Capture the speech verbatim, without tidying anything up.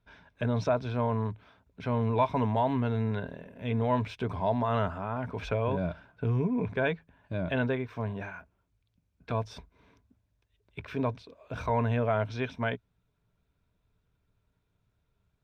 En dan staat er zo'n, zo'n lachende man met een enorm stuk ham aan een haak of zo. Ja. Zo, oeh, kijk. Ja. En dan denk ik van, ja, dat... Ik vind dat gewoon een heel raar gezicht, maar...